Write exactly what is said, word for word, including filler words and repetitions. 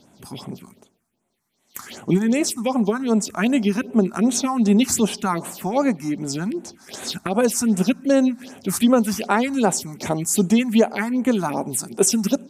brauchen wird. Und in den nächsten Wochen wollen wir uns einige Rhythmen anschauen, die nicht so stark vorgegeben sind, aber es sind Rhythmen, auf die man sich einlassen kann, zu denen wir eingeladen sind. Es sind Rhythmen,